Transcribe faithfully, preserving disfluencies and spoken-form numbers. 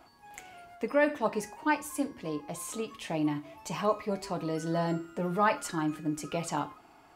The Grow Clock is quite simply a sleep trainer to help your toddlers learn the right time for them to get up